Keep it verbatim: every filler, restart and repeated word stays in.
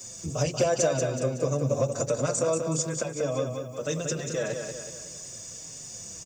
भाई क्या चाह रहे हैं तुम? तो हम बहुत खतरनाक सवाल पूछने चल गए और पता ही न चले क्या है।